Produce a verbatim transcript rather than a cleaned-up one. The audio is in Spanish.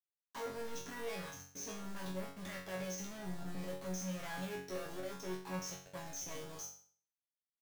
Algunos problemas son más de reaparecen en un mundo considerable de teorías de consecuencialismo.